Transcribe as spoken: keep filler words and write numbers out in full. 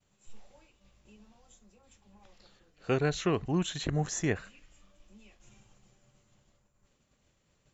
хорошо лучше чем у всех